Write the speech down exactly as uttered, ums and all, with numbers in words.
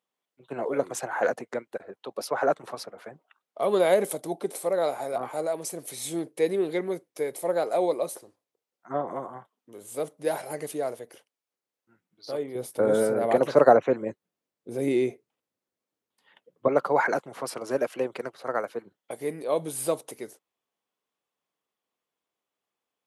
ممكن اقول لك مثلا الحلقات الجامده التوب، بس هو حلقات منفصله فاهم. اه ما انا عارف، انت ممكن تتفرج على حلقه, اه حلقة مثلا في السيزون التاني من غير ما تتفرج على الاول اصلا. اه اه اه بالظبط، دي احلى حاجه فيه على فكره. بالظبط. طيب يا اسطى بص انا آه كانك هبعت لك. بتتفرج على فيلم يعني. زي ايه؟ بقول لك هو حلقات منفصله زي الافلام، كانك بتتفرج على فيلم. اكن اه بالظبط كده.